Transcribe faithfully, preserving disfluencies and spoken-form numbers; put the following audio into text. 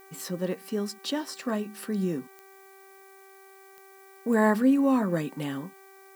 so that it feels just right for you. Wherever you are right now,